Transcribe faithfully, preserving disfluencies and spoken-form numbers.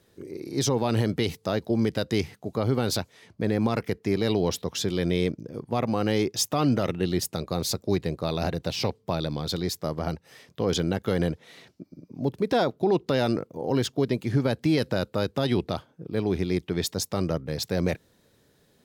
isovanhempi tai kummitäti, kuka hyvänsä menee markettiin leluostoksille, niin varmaan ei standardilistan kanssa kuitenkaan lähdetä shoppailemaan. Se lista on vähän toisen näköinen. Mutta mitä kuluttajan olisi kuitenkin hyvä tietää tai tajuta leluihin liittyvistä standardeista ja merkeistä?